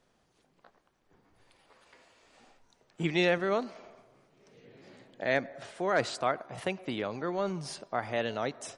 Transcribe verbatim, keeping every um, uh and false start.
Evening, everyone. Um, before I start, I think the younger ones are heading out